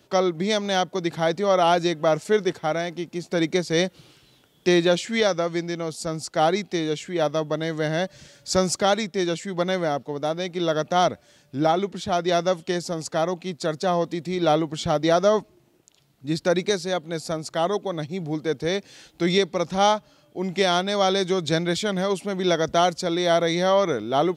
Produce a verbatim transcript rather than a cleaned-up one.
कल भी हमने आपको दिखाई थी और आज एक बार फिर दिखा रहे हैं कि किस तरीके से तेजस्वी यादव इन दिनों संस्कारी तेजस्वी यादव बने हुए हैं, संस्कारी तेजस्वी बने हुए हैं। आपको बता दें कि लगातार लालू प्रसाद यादव के संस्कारों की चर्चा होती थी। लालू प्रसाद यादव जिस तरीके से अपने संस्कारों को नहीं भूलते थे, तो ये प्रथा उनके आने वाले जो जनरेशन है उसमें भी लगातार चली आ रही है। और लालू